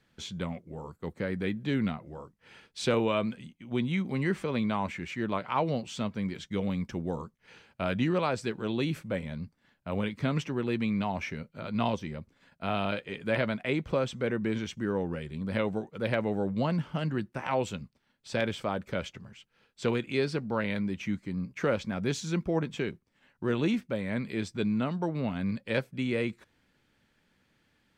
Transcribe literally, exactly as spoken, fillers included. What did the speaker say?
don't work, okay? They do not work. So um, when, you, when you're feeling nauseous, you're like, I want something that's going to work. Uh, do you realize that Relief Band, uh, when it comes to relieving nausea, uh, nausea uh, they have an A-plus Better Business Bureau rating. They have over, they have over one hundred thousand satisfied customers. So it is a brand that you can trust. Now, this is important, too. Relief Band is the number one F D A